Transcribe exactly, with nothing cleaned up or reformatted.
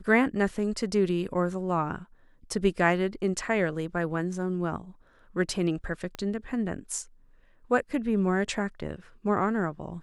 Grant nothing to duty or the law, to be guided entirely by one's own will, retaining perfect independence. What could be more attractive, more honorable?